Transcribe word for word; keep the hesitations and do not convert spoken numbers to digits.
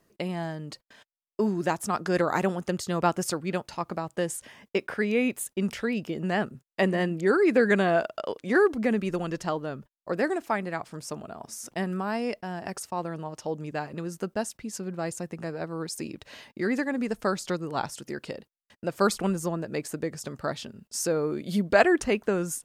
and, ooh, that's not good, or I don't want them to know about this, or we don't talk about this, it creates intrigue in them. And then you're either gonna, you're gonna be the one to tell them, or they're gonna find it out from someone else. And my uh, ex-father-in-law told me that, and it was the best piece of advice I think I've ever received. You're either gonna be the first or the last with your kid. And the first one is the one that makes the biggest impression. So you better take those